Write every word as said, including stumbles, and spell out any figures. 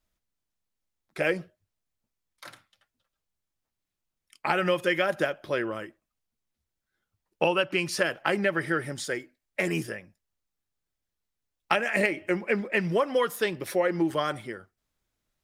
Okay? I don't know if they got that play right. All that being said, I never hear him say anything. I, hey, and, and, and one more thing before I move on here.